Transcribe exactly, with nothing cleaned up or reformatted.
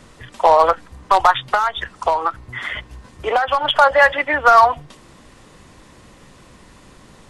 escolas, são bastante escolas, e nós vamos fazer a divisão